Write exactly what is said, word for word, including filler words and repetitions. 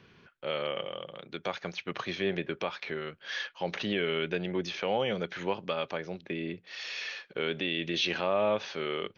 euh, de parcs un petit peu privés, mais de parcs euh, remplis euh, d'animaux différents. Et on a pu voir, bah, par exemple, des, euh, des, des girafes, euh,